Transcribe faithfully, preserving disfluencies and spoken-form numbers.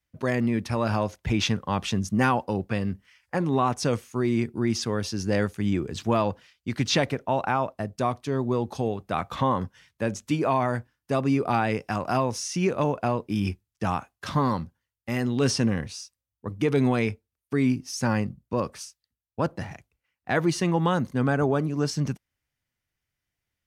brand new telehealth patient options now open, and lots of free resources there for you as well. You could check it all out at D R will cole dot com. That's D R W I L L C O L E dot com. And listeners, we're giving away free signed books. What the heck? Every single month, no matter when you listen to